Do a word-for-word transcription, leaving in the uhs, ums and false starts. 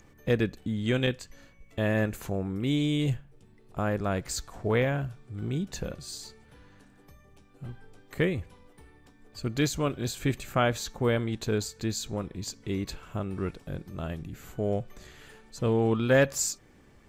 edit unit. And for me, I like square meters. Okay. So this one is fifty-five square meters. This one is eight hundred ninety-four. So let's